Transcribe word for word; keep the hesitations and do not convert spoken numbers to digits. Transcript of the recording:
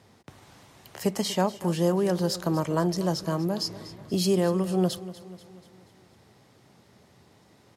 Fet això, poseu-hi els escamarlans i les gambes i gireu-los unes